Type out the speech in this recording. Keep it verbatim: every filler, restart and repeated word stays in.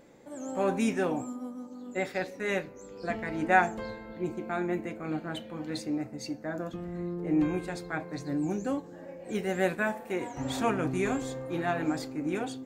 podido ejercer la caridad, principalmente con los más pobres y necesitados en muchas partes del mundo, y de verdad que solo Dios y nada más que Dios